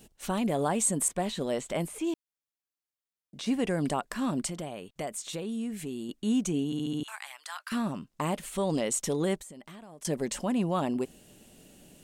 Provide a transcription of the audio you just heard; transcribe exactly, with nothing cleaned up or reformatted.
Find a licensed specialist and see Juvederm dot com today. That's J U V E D E R M dot com. Add fullness to lips in adults over twenty-one with